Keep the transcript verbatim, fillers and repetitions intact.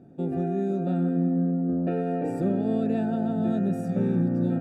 Зоряне світло